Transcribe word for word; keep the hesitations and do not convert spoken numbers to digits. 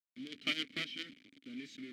low tire pressure, that needs to be